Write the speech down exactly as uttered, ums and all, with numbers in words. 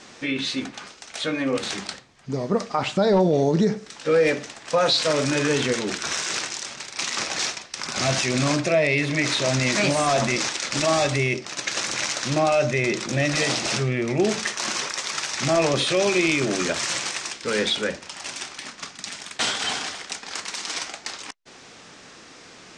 i sip, crnilo sip. Dobro, a šta je ovo ovdje? To je pasta od medveđe ruke. Znači, unutra je izmiksani mladi, mladi, mladi medveđi luk, malo soli i ulja. To je sve.